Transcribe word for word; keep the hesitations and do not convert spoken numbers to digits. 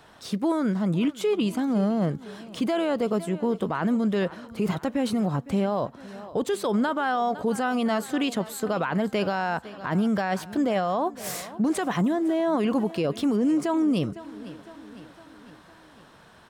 기본 한 일주일 이상은 기다려야 돼가지고 또 많은 분들 되게 답답해 하시는 것 같아요. 어쩔 수 없나 봐요. 고장이나 수리 접수가 많을 때가 아닌가 싶은데요. 문자 많이 왔네요. 읽어볼게요. 김은정님.